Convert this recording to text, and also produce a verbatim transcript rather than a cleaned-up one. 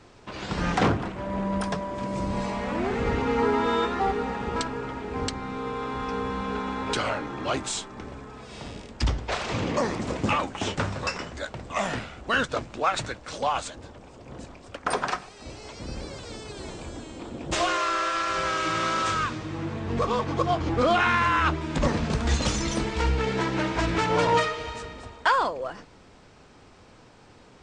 Darn lights. Ouch! Where's the blasted closet? Oh!